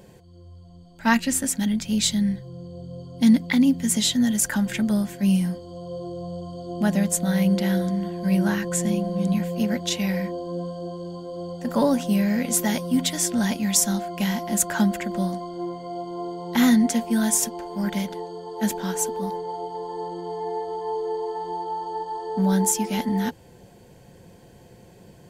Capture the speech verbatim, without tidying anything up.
Practice this meditation in any position that is comfortable for you, whether it's lying down, relaxing in your favorite chair. The goal here is that you just let yourself get as comfortable and to feel as supported as possible. Once you get in that